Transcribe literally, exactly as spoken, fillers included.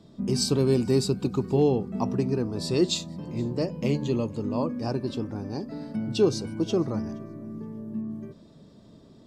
இஸ்ரவேல் தேசத்துக்கு போ அப்படிங்கிற மெசேஜ் இந்த ஏஞ்சல் ஆஃப் த லார்ட் யாருக்கு சொல்றாங்க? ஜோசப்க்கு சொல்றாங்க.